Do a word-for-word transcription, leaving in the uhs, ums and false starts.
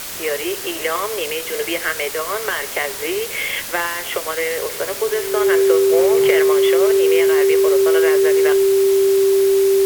اختیاری، ایلام، نیمه جنوبی همدان، مرکزی و شمال استان خوزستان، همچنین قم، کرمانشاه، نیمه غربی خراسان رضوی و